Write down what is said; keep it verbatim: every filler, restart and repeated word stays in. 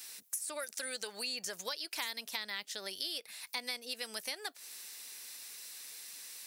sort through the weeds of what you can and can actually eat. And then even within the